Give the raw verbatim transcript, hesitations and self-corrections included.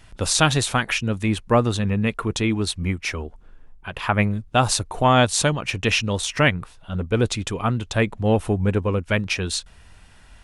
The satisfaction of these brothers in iniquity was mutual, at having thus acquired so much additional strength and ability to undertake more formidable adventures.